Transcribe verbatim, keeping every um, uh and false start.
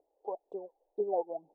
four to eleven.